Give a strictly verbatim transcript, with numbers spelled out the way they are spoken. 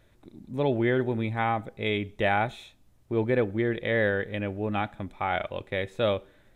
a little weird when we have a dash. We'll get a weird error and it will not compile. Okay, so